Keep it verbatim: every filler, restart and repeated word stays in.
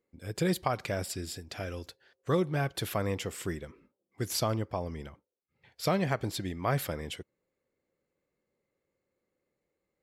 Uh, today's podcast is entitled Roadmap to Financial Freedom with Sonia Palomino. Sonia happens to be my financial